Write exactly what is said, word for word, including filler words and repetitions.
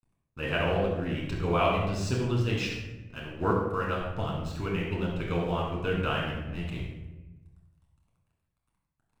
They had all agreed to go out into civilization and work for enough funds to enable them to go on with their diamond making.